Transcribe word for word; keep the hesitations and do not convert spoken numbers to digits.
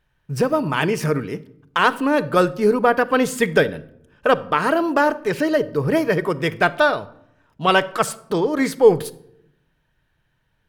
जब मानिसहरूले आफ्ना गल्तीहरूबाट पनि सिक्दैनन् र बारम्बार त्यसैलाई दोहोऱ्याइरहेको देख्दा त मलाई कस्तो रिस पो उठ्छ।